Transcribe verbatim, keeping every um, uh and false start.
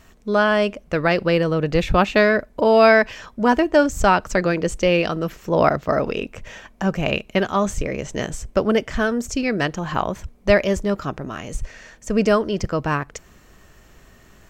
like the right way to load a dishwasher or whether those socks are going to stay on the floor for a week. Okay, in all seriousness, but when it comes to your mental health, there is no compromise. So we don't need to go back to